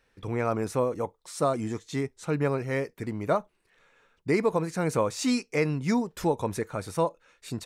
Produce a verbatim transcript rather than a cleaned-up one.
동행하면서 역사 유적지 설명을 해드립니다. 네이버 검색창에서 씨엔유 투어 검색하셔서 신청